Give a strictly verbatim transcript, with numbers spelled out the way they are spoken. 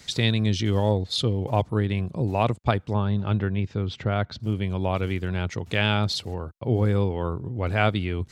understanding is you're also operating a lot of pipeline underneath those tracks, moving a lot of either natural gas or oil or what have you.